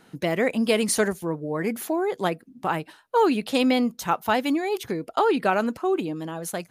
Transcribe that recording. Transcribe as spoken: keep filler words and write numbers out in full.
better and getting sort of rewarded for it, like by, oh, you came in top five in your age group. Oh, you got on the podium. And I was like,